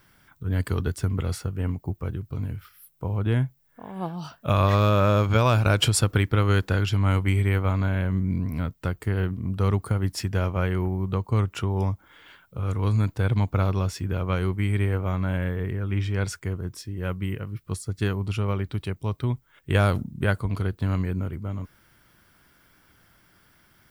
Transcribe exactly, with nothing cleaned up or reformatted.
do nejakého decembra sa viem kúpať úplne v pohode. Oh. Uh, veľa hráčov sa pripravuje tak, že majú vyhrievané také do rukavici dávajú, do korčul, rôzne termoprádla si dávajú, vyhrievané lyžiarske veci, aby, aby v podstate udržovali tú teplotu. Ja, ja konkrétne mám jedno rybano.